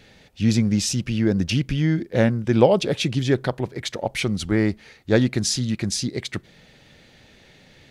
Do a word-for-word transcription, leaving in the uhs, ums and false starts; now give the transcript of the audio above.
using the C P U and the G P U. And the large actually gives you a couple of extra options where, yeah, you can see, you can see extra